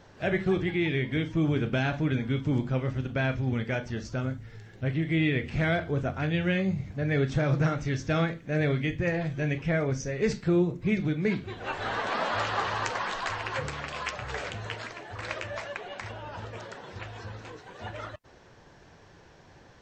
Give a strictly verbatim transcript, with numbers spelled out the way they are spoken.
That'd be cool if you could eat a good food with a bad food, and the good food would cover for the bad food when it got to your stomach. Like you could eat a carrot with an onion ring, then they would travel down to your stomach, then they would get there, then the carrot would say, "It's cool, he's with me."